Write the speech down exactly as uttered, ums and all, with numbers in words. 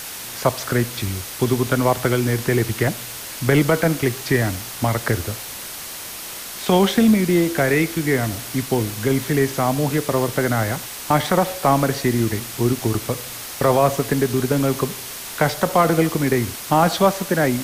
Subscribe ചെയ്യൂ. പുതുപുത്തൻ വാർത്തകൾ നേരത്തെ ലഭിക്കാൻ ബെൽ ബട്ടൺ ക്ലിക്ക് ചെയ്യാൻ മറക്കരുത്. സോഷ്യൽ മീഡിയയെ കരയിക്കുകയാണ് ഇപ്പോൾ ഗൾഫിലെ സാമൂഹ്യ പ്രവർത്തകനായ അഷ്റഫ് താമരശ്ശേരിയുടെ ഒരു കുറിപ്പ്. പ്രവാസത്തിന്റെ ദുരിതങ്ങൾക്കും കഷ്ടപ്പാടുകൾക്കുമിടയിൽ ആശ്വാസത്തിനായി